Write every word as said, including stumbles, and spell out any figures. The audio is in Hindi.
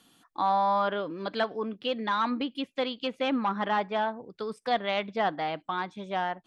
और मतलब उनके नाम भी किस तरीके से, महाराजा, तो उसका रेट ज्यादा है, पांच हजार।